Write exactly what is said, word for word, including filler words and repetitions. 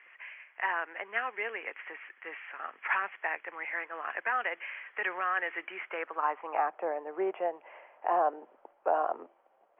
Um, and now really it's this, this um, prospect, and we're hearing a lot about it, that Iran is a destabilizing actor in the region, um, um,